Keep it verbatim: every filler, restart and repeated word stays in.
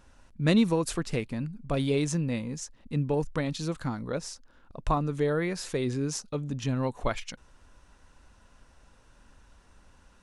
Many votes were taken, by yeas and nays, in both branches of Congress, upon the various phases of the general question.